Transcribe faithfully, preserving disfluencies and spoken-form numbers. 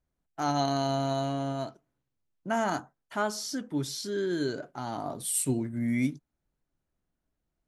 啊、那它是不是啊、属于